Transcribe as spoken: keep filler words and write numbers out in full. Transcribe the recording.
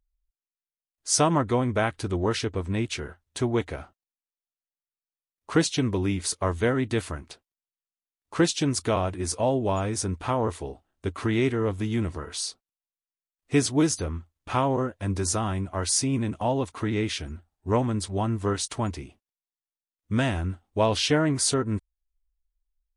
Some are going back to the worship of nature, to Wicca. Christian beliefs are very different. Christians' God is all-wise and powerful, the creator of the universe. His wisdom, power and design are seen in all of creation, Romans one verse twenty. Man, while sharing certain